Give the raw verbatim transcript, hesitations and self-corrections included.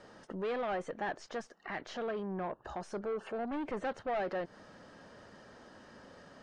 realise that that's just actually not possible for me, because that's why I don't